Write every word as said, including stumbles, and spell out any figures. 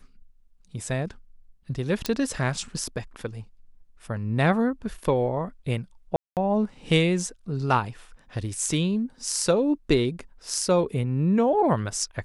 he said, and he lifted his hat respectfully, for never before in all his life had he seen so big, so enormous a